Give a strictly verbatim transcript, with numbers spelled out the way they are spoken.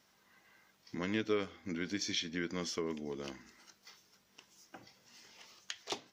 Монета две тысячи девятнадцатого года.